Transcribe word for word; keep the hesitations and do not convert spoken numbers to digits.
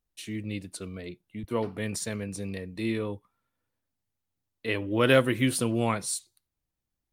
you needed to make. You throw Ben Simmons in that deal, and whatever Houston wants,